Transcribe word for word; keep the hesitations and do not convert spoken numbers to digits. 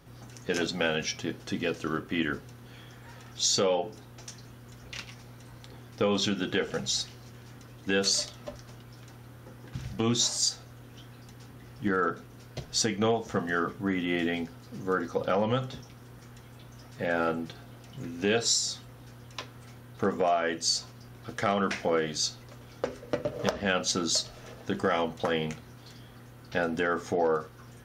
it has managed to, to get the repeater. So those are the difference. This boosts your signal from your radiating vertical element, and this provides a counterpoise, enhances the ground plane, and therefore